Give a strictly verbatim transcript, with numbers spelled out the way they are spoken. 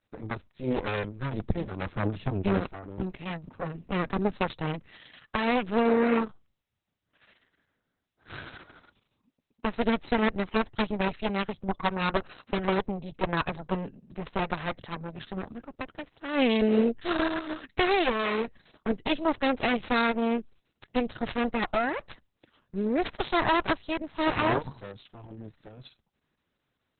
was die, äh, die Pilger da vor mich umgehen. Ja, okay, cool. Ja, kann man vorstellen. Also, das würde jetzt vielleicht das Herz brechen, weil ich viele Nachrichten bekommen habe von Leuten, die genau, also das sehr gehypt haben und geschrieben haben, oh mein Gott, Podcast geil, geil. Und ich muss ganz ehrlich sagen, interessanter Ort, mystischer Ort auf jeden Fall auch. Warum ist das?